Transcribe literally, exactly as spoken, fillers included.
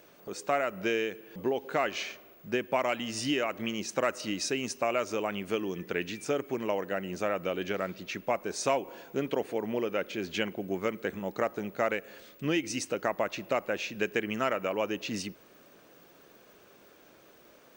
Starea de blocaj, de paralizie a administrației se instalează la nivelul întregii țări până la organizarea de alegeri anticipate sau într-o formulă de acest gen cu guvern tehnocrat în care nu există capacitatea și determinarea de a lua decizii.